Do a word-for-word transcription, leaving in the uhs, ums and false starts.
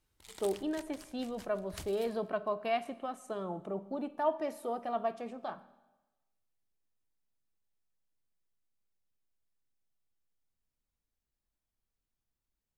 Estou inacessível para vocês ou para qualquer situação. Procure tal pessoa que ela vai te ajudar.